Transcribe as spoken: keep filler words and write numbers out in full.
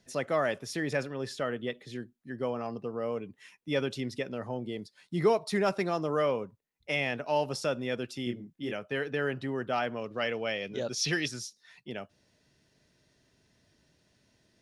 it's like, all right, the series hasn't really started yet because you're you're going onto the road and the other team's getting their home games. You go up two nothing on the road, and all of a sudden the other team, you know, they're they're in do or die mode right away, and the, yep. the series is, you know.